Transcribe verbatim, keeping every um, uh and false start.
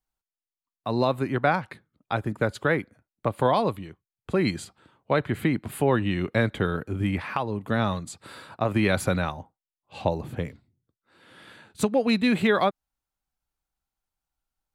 I love that you're back. I think that's great. But for all of you, please wipe your feet before you enter the hallowed grounds of the S N L Hall of Fame. So what we do here on